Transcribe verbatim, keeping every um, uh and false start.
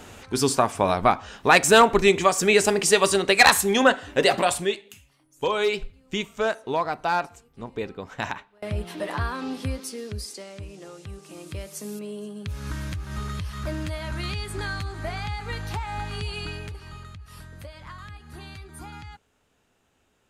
Eu só estava a falar, vá. Likezão, partilhem com os vossos amigos, sabem que se você não tem graça nenhuma. Até à próxima e... Foi! FIFA, logo à tarde, não percam. But I'm here to stay, no you can't get to me. And there is no barricade.